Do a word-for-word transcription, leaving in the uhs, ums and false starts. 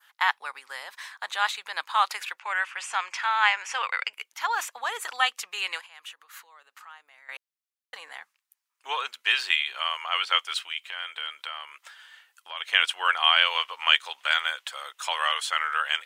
at Where We Live. Uh, Josh, you've been a politics reporter for some time, so tell us, what is it like to be in New Hampshire before the primary? Sitting there. Well, it's busy. Um, I was out this weekend, and um, a lot of candidates were in Iowa, but Michael Bennet, uh, Colorado senator, and